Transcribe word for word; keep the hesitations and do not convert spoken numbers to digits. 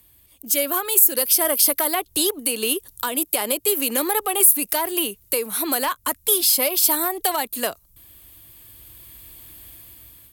जेव्हा मी सुरक्षा रक्षकाला टीप दिली आणि त्याने ती विनम्रपणे स्वीकारली तेव्हा मला अतिशय शांत वाटलं.